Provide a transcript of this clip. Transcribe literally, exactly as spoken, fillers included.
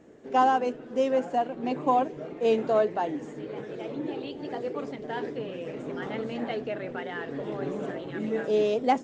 Cada vez debe ser mejor en todo el país. La, la línea eléctrica, ¿qué porcentaje semanalmente hay que reparar? ¿Cómo es esa dinámica? Eh, las